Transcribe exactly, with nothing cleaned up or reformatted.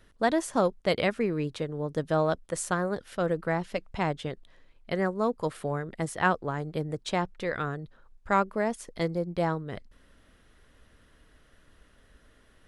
Let us hope that every region will develop the silent photographic pageant in a local form as outlined in the chapter on Progress and Endowment.